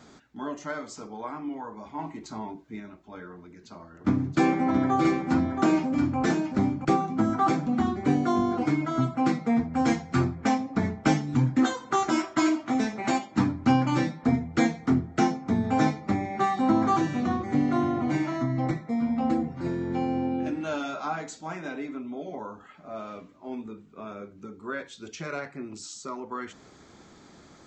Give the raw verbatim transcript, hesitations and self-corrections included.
Merle Travis said, well, I'm more of a honky-tonk piano player on the guitar. And uh, I explain that even more uh, on the, uh, the Gretsch, the Chet Atkins celebration.